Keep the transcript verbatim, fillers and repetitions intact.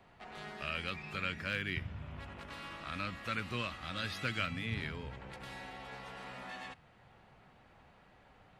上がったら帰り。あなたれとは話したかねえよ。